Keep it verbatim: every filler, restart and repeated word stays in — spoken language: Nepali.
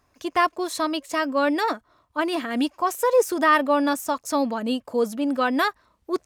किताबको समीक्षा गर्न अनि हामी कसरी सुधार गर्न सक्छौँ भनी खोजबिन गर्न उत्सुक छु।